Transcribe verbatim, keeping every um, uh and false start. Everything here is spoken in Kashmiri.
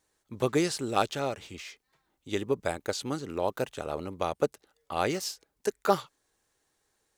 بہٕ گٔیس لاچار ہِش ییٚلہ بہٕ بینکس منٛز لاکر چلاونہٕ باپت آیس تہٕ کانٛہہ